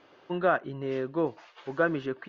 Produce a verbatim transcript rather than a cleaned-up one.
Gucunga intego ugamije kwirinda